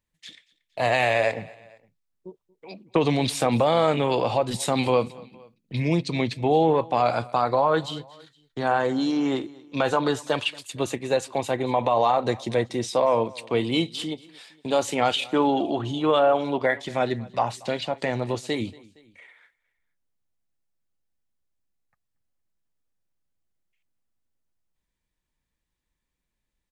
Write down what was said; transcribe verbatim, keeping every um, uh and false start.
É, todo mundo sambando, a roda de samba muito, muito boa, pa- pagode. E aí, mas ao mesmo tempo, tipo, se você quiser, você consegue uma balada que vai ter só, tipo, elite. Então, assim, eu acho que o, o Rio é um lugar que vale bastante a pena você ir.